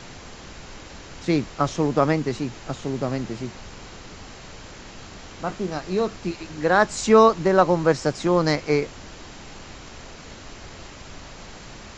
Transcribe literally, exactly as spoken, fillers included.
Sì, assolutamente sì, assolutamente sì. Martina, io ti ringrazio della conversazione e